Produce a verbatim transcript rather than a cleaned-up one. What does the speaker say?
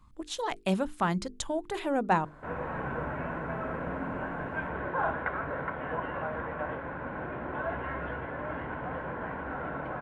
What shall I ever find to talk to her about?